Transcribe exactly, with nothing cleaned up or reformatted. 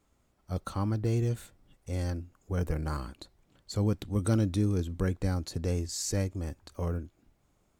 accommodative and where they're not. So what we're going to do is break down today's segment or